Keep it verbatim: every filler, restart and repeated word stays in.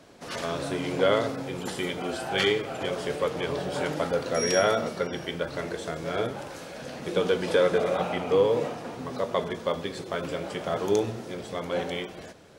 Nah, sehingga industri-industri yang sifatnya khususnya padat karya akan dipindahkan ke sana. Kita sudah bicara dengan Apindo, maka pabrik-pabrik sepanjang Citarum yang selama ini